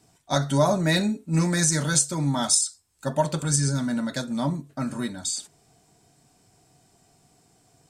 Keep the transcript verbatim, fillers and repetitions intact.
Actualment només hi resta un mas, que porta precisament amb aquest nom, en ruïnes.